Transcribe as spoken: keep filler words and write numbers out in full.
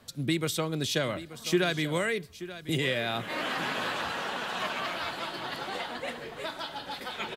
Bieber song in the shower. Should I be worried? Should I be worried? Yeah.